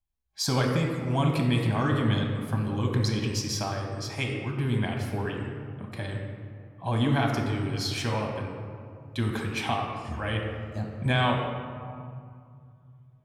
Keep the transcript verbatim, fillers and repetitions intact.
So I think one can make an argument from the locums agency side is, hey, we're doing that for you, okay? All you have to do is show up and do a good job, right? Yeah. Now,